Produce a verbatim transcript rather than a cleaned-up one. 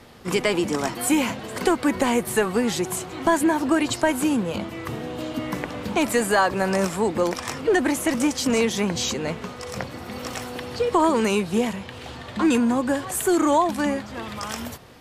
Где-то видела. Те, кто пытается выжить, познав горечь падения. Эти загнанные в угол, добросердечные женщины. Полные веры, немного суровые.